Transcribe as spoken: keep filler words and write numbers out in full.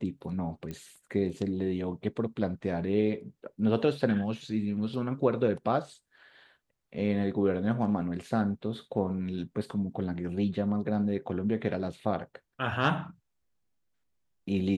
tipo, no, pues que se le dio que por plantear, eh, nosotros tenemos, hicimos un acuerdo de paz en el gobierno de Juan Manuel Santos con, el- pues como con la guerrilla más grande de Colombia, que era las FARC. Ajá. Y